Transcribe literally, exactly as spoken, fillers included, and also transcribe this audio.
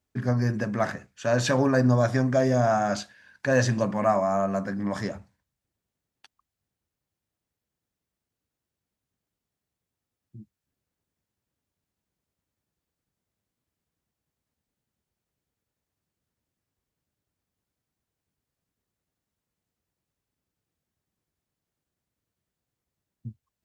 el cambio de templaje. O sea, es según la innovación que hayas, que hayas incorporado a la tecnología.